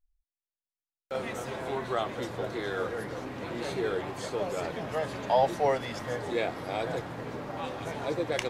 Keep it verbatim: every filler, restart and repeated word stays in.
Foreground people here, he's here, you've still got all four of these things. Yeah, I think I think I could